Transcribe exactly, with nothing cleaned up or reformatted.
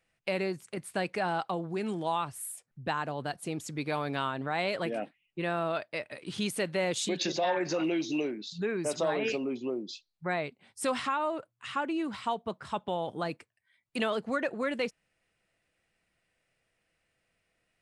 It is, it's like a, a win-loss battle that seems to be going on, right? Like, yeah. you know, he said this, she Which is always that. a lose-lose. Lose, That's right? always a lose-lose. Right. So how, how do you help a couple, like, you know, like where do, where do they